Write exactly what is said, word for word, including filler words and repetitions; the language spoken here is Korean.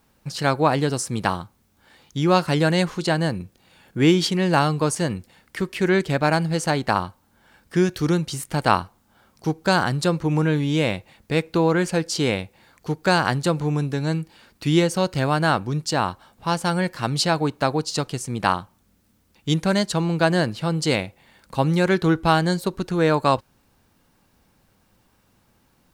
방치라고 알려졌습니다. 이와 관련해 후자는 웨이신을 낳은 것은 큐큐를 개발한 회사이다. 그 둘은 비슷하다. 국가안전부문을 위해 백도어를 설치해 국가안전부문 등은 뒤에서 대화나 문자, 화상을 감시하고 있다고 지적했습니다. 인터넷 전문가는 현재 검열을 돌파하는 소프트웨어가